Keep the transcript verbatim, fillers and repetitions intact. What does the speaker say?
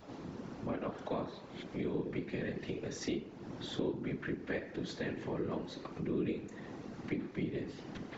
But of course, you will be guaranteed a seat, so be prepared to stand for long during peak periods.